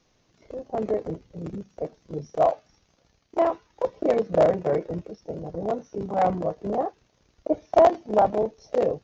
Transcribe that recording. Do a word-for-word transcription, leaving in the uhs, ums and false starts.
two hundred eighty-six results. Now, up here is very, very interesting. Everyone see where I'm looking at? It says level two.